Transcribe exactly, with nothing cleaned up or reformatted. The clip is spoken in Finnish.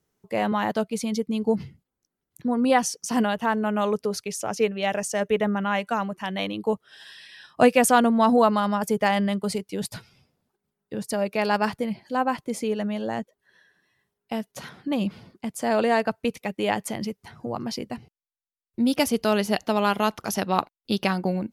kokemaan. Ja toki siinä sitten niinku mun mies sanoi, että hän on ollut tuskissaan siinä vieressä jo pidemmän aikaa, mutta hän ei niinku oikein saanut mua huomaamaan sitä ennen kuin sit just, just se oikein lävähti, lävähti silmille. Et, et, niin, et se oli aika pitkä tie, että sen sitten huomasi sitä. Mikä sitten oli se tavallaan ratkaiseva ikään kuin